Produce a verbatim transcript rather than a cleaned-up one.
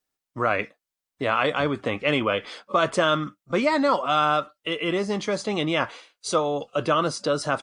Right. Yeah, I, I would think anyway. But um, but yeah, no, uh, it, it is interesting. And yeah, so Adonis does have